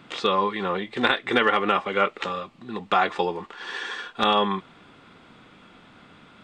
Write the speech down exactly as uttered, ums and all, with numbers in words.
So, you know, you can, can never have enough. I got a you know, bag full of them. Um,